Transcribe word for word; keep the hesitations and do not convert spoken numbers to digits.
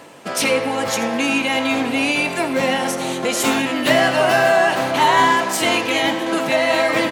Take what you need and you leave the rest. They should have never have taken the very